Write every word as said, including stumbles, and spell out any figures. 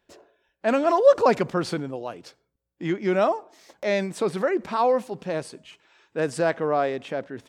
And I'm going to look like a person in the light, you, you know? And so it's a very powerful passage, that Zechariah chapter